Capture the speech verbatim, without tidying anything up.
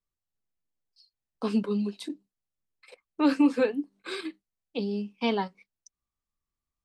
Còn buồn một chút. Vâng, vâng. Ê, hay là